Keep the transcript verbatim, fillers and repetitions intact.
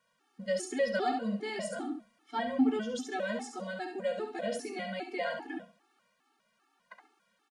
Després de la contesa, fa nombrosos treballs com a decorador per a cinema i teatre.